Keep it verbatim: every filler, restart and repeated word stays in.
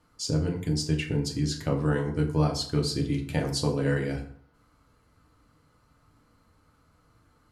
seven constituencies covering the Glasgow City Council area.